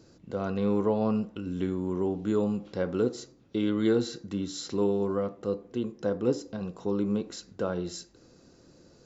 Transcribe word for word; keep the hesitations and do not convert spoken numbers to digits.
Daneuron Neurobion Tablets Aerius DesloratadineTablets and Colimix Dicyclomine